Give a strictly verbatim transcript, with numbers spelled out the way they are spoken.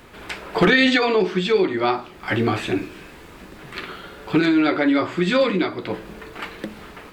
これ以上の不条理はありません。この世の中には不条理なこと、